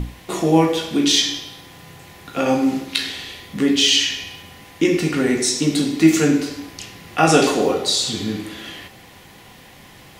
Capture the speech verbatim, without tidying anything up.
chord which um, which integrates into different other chords. Mm-hmm.